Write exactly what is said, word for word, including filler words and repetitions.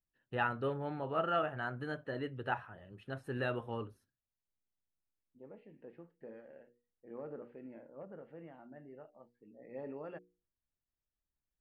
هي عندهم هم بره، واحنا عندنا التقليد بتاعها، يعني مش نفس اللعبة خالص. يا باشا انت شفت آه، الواد رافينيا الواد رافينيا عمال يرقص في العيال ولا